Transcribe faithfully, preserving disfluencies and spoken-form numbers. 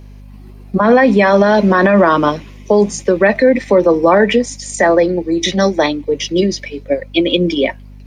Malayala Manorama holds the record for the largest selling regional language newspaper in India.